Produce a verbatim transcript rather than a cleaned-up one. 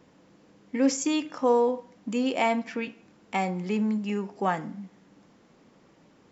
Lucy Koh D N Pritt and Lim Yew Kuan